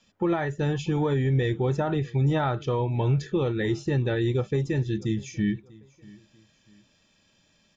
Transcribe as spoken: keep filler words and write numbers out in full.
布赖森是位于美国加利福尼亚州蒙特雷县的一个非建制地区。